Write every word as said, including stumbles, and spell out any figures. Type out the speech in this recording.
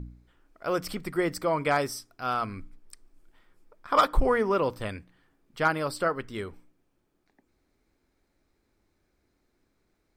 All right, let's keep the grades going, guys. Um, how about Corey Littleton? Johnny, I'll start with you.